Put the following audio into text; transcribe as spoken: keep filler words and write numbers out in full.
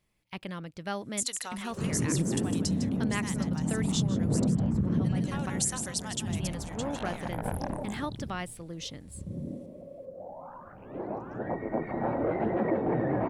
economic development, and healthcare access. A maximum of thirty-four entities will help identify suffers much by Indiana's rural residents and help devise solutions.